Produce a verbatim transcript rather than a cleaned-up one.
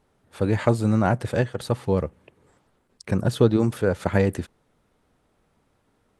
فجه حظ ان انا قعدت في اخر صف ورا. كان اسود يوم في في حياتي.